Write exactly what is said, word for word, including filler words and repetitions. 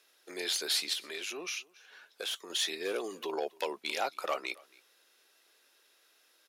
més de sis mesos es considera un dolor pelvià crònic.